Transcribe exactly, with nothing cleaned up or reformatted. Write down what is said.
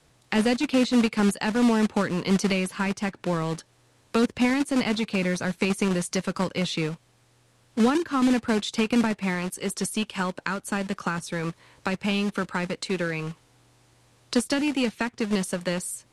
As education becomes ever more important in today's high-tech world, both parents and educators are facing this difficult issue. One common approach taken by parents is to seek help outside the classroom by paying for private tutoring. To study the effectiveness of this,